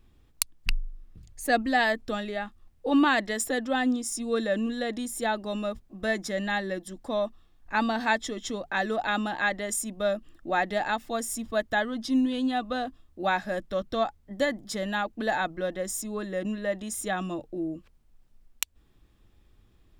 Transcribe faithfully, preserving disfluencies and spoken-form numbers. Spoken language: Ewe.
Se blaetɔ̃lia. Womaɖe seɖoanyi siwo le nuléɖi sia gɔme be dzena le dukɔ, amehatsotso alo ame aɖe si be wòaɖe afɔ si ƒe taɖodzinue nye be wòahe tɔtɔ de dzena kple ablɔɖe siwo le nuléɖi sia me o.